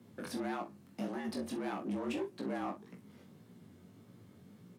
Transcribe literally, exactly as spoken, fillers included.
throughout Atlanta, throughout Georgia, throughout